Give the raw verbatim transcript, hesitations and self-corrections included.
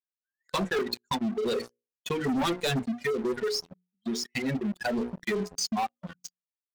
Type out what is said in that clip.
Contrary to common belief, children won't gain computer literacy, use hand and tablet computers and smartphones.